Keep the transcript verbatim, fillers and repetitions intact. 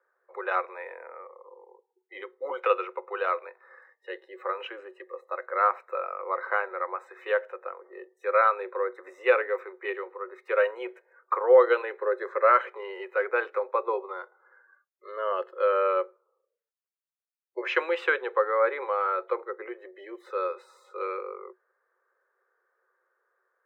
популярные или ультра даже популярные всякие франшизы типа Старкрафта, Вархаммера, Масс Эффекта, там, где тираны против зергов, Империум против тиранит, Кроганы против Рахни и так далее и тому подобное. Вот. В общем, мы сегодня поговорим о том, как люди бьются с